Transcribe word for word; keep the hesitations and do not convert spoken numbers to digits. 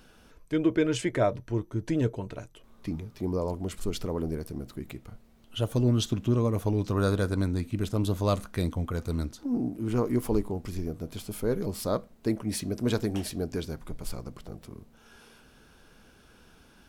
Tendo apenas ficado porque tinha contrato. Tinha, tinha mudado algumas pessoas que trabalham diretamente com a equipa. Já falou na estrutura, agora falou de trabalhar diretamente na equipa. Estamos a falar de quem, concretamente? Eu, já, eu falei com o Presidente na terça-feira, ele sabe, tem conhecimento, mas já tem conhecimento desde a época passada, portanto...